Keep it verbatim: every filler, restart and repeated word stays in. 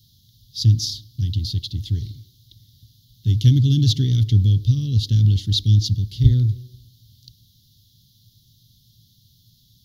since nineteen sixty-three. The chemical industry after Bhopal established responsible care